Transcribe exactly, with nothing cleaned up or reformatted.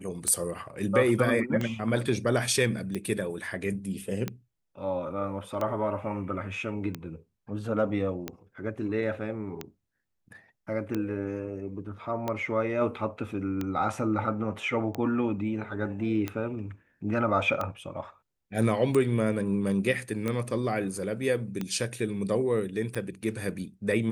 لهم بصراحة. الباقي بقى اختار يعني انا ما بلاش. عملتش بلح شام قبل كده والحاجات دي، فاهم. اه لا، انا بصراحة بعرف اعمل بلح الشام جدا، والزلابية والحاجات اللي هي فاهم، الحاجات اللي بتتحمر شوية وتحط في العسل لحد ما تشربه كله، دي الحاجات دي فاهم، دي انا بعشقها بصراحة. انا عمري ما ما نجحت ان انا اطلع الزلابية بالشكل المدور اللي انت بتجيبها بيه دايما.